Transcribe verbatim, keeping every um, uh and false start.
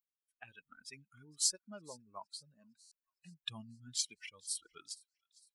added, rising, I will set my long locks on end and don my slipshod slippers.